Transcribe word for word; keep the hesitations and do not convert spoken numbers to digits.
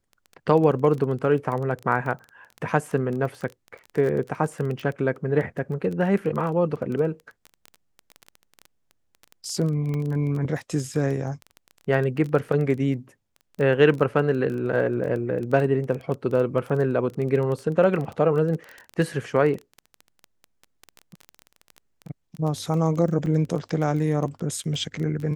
تطوّر برضه من طريقة تعاملك معاها، تحسّن من نَفْسك، ت تحسّن من شكلك، من ريحتك، من كده، ده هيفرق معاها برضه خلّي بالك. بس من من ريحتي إزاي يعني؟ يعني تجيب برفان جديد آآ غير البرفان ال ال ال ال البلدي اللي أنت بتحطه ده، البرفان اللي أبو اتنين جنيه ونُص، أنت راجل محترم لازم تصرف شوية. خلاص أنا هجرب اللي أنت قلت لي عليه يا رب، بس المشاكل اللي بينا